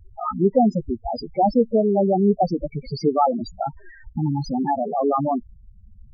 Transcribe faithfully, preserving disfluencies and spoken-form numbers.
miten se pitäisi käsitellä ja mitä sitä keksisi valmistaa. Tämän asian äärellä ollaan monta.